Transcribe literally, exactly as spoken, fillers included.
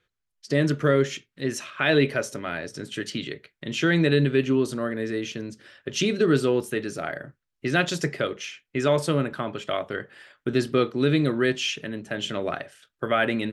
Stan's approach is highly customized and strategic, ensuring that individuals and organizations achieve the results they desire. He's not just a coach, he's also an accomplished author with his book, Living a Rich and Intentional Life, providing